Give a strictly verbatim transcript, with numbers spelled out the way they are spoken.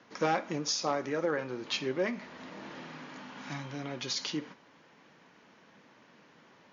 that inside the other end of the tubing, and then I just keep